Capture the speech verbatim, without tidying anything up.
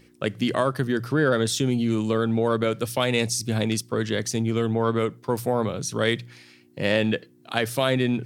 like the arc of your career, I'm assuming you learn more about the finances behind these projects and you learn more about pro formas, right? And I find in